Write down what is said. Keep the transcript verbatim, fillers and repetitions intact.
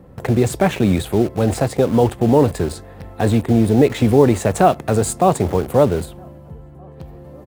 It can be especially useful when setting up multiple monitors, as you can use a mix you've already set up as a starting point for others.